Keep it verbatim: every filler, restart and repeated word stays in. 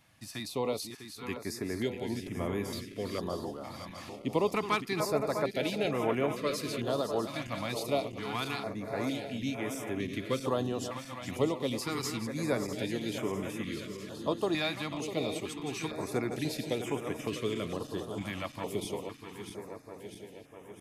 dieciséis horas de que se le vio por última vez por la madrugada. Y por otra parte, en Santa Catarina, Nuevo León, fue asesinada a golpes la maestra Joana Abigail Líguez, de veinticuatro años, y fue localizada sin vida en el interior de su domicilio. Autoridades ya buscan a su esposo por ser el principal sospechoso de la muerte de la profesora.